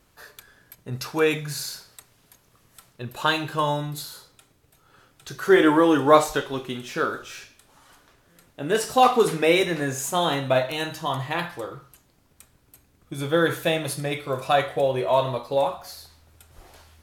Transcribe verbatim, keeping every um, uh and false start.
and twigs and pine cones to create a really rustic looking church. And this clock was made and is signed by Anton Hackler, who's a very famous maker of high quality Automa clocks.